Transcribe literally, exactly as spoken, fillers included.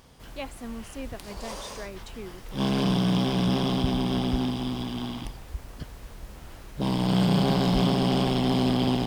Yes, and we'll see that they don't stray too.